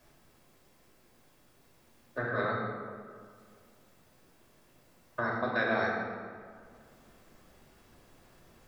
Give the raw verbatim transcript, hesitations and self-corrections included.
อ่าฮะอ่าเข้าใจได้